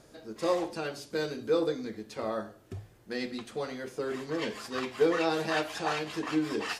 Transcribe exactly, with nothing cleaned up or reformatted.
The total time spent in building the guitar may be twenty or thirty minutes. They do not have time to do this.